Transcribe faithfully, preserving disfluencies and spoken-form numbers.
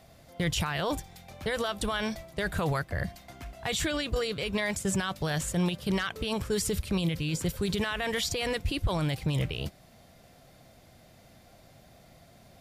their child, their loved one, their coworker. I truly believe ignorance is not bliss, and we cannot be inclusive communities if we do not understand the people in the community.